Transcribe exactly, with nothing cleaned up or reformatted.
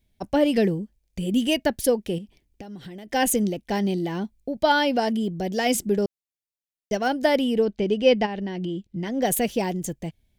ಅಪರಿಗಳು ತೆರಿಗೆ ತಪ್ಸೋಕೆ ತಮ್ ಹಣಕಾಸಿನ್ ಲೆಕ್ಕನೆಲ್ಲ ಉಪಾಯ್ವಾಗಿ ಬದ್ಲಾಯಿಸ್ಬಿಡೋದು ಜವಾಬ್ದಾರಿ ಇರೋ ತೆರಿಗೆದಾರನಾಗಿ ನಂಗ್ ಅಸಹ್ಯ ಅನ್ಸತ್ತೆ.